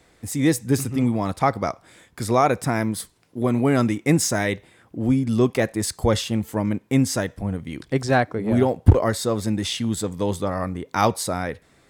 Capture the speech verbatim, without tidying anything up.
And see, this this is mm-hmm. the thing we want to talk about. Because a lot of times when we're on the inside, we look at this question from an inside point of view. Exactly. Yeah. We don't put ourselves in the shoes of those that are on the outside.